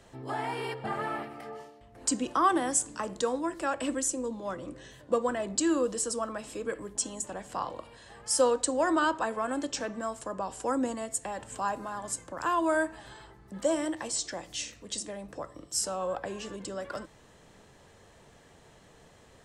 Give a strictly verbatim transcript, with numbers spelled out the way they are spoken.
Way back. To be honest, I don't work out every single morning, but when I do, this is one of my favorite routines that I follow. So to warm up, I run on the treadmill for about four minutes at five miles per hour. Then I stretch, which is very important. So I usually do like on